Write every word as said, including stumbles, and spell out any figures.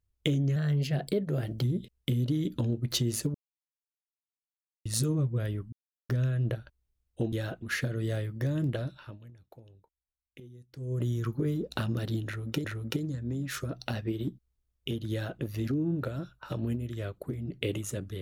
Enyanja Edward eri omu bukiizi izooba bwa Uganda omu nsharo ya Uganda hamwe na Congo. Eyetoreirwe amarindiro g'enyamaishwa abiri erya Virunga hamwe n'erya Queen Elizabeth.